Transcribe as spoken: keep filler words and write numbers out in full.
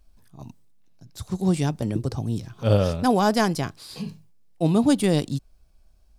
哦，或许他本人不同意啦。呃，那我要这样讲，我们会觉得以